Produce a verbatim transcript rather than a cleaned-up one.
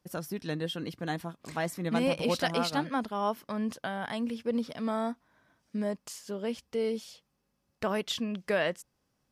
ist auf Südländisch und ich bin einfach weiß wie eine Wand nee, der rote ich, sta- Haare. Ich stand mal drauf und äh, eigentlich bin ich immer mit so richtig deutschen Girls.